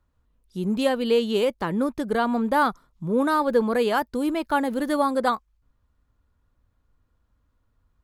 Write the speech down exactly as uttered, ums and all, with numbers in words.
இந்தியாவிலேயே தன்னூத்து கிராமம் தான் மூணாவது முறையா தூய்மைக்கான விருது வாங்குதாம்.